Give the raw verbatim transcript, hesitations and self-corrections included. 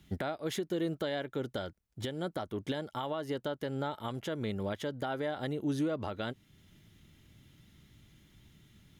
घंटा अशे तरेन तयार करतात, जेन्ना तातूंतल्यान आवाज येता तेन्ना आमच्या मेंदवाच्या दाव्या आनी उजव्या भागांत